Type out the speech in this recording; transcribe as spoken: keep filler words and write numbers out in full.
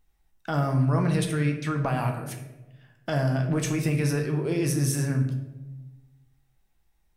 um, Roman history through biography, uh, which we think is, a, is, is an